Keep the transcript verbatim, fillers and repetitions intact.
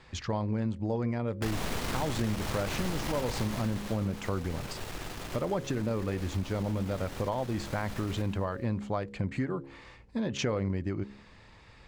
Strong winds blowing out of the housing depression as well as some unemployment turbulence. But I want you to know, ladies and gentlemen, that I put all these factors into our in-flight computer, and it's showing me that